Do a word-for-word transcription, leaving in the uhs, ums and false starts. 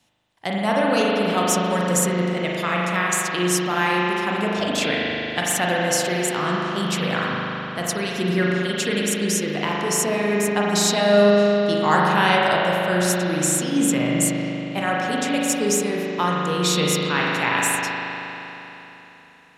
Another way you can help support this independent podcast is by becoming a patron of Southern Mysteries on Patreon. That's where you can hear patron-exclusive episodes of the show, the archive of the first three seasons, and our patron-exclusive Audacious podcast.